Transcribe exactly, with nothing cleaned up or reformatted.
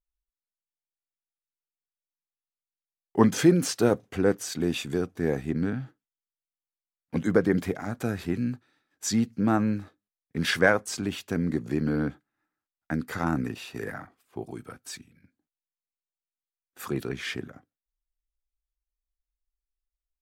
Und finster plötzlich wird der Himmel, und über dem Theater hin sieht man in schwärzlichtem Gewimmel ein Kranich her vorüberziehen. Friedrich Schiller.